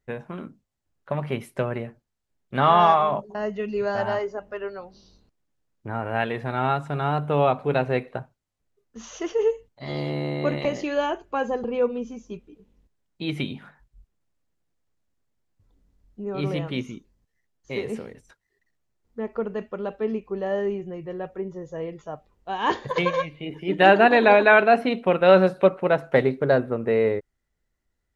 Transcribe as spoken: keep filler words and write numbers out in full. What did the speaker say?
Entonces, hmm, ¿cómo que historia? Ah, No, ah, yo le iba a dar a ah, esa, pero no. no, dale, sonaba, sonaba todo a pura secta. ¿Por qué Eh, ciudad pasa el río Mississippi? y sí, New easy Orleans. peasy. Eso, Sí, eso. me acordé por la película de Disney de la princesa y el sapo. Ah. Sí, sí, sí, da- dale, la, la verdad sí, por dos es por puras películas donde